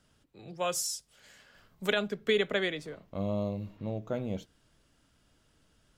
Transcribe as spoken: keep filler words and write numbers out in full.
у вас варианты перепроверить ее? А, ну, конечно.